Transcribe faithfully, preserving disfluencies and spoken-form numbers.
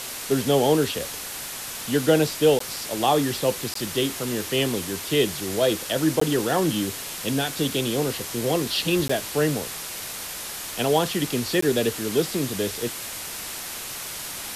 there's no ownership. You're going to still allow yourself to sedate from your family, your kids, your wife, everybody around you, and not take any ownership. We want to change that framework. And I want you to consider that if you're listening to this, it,